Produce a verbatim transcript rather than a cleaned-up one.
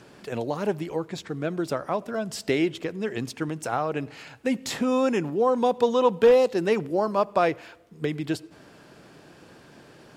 And a lot of the orchestra members are out there on stage getting their instruments out, and they tune and warm up a little bit, and they warm up by maybe just